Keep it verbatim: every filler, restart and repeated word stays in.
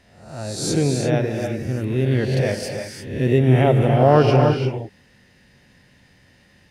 I assume that is the interlinear text. And then you have the marginal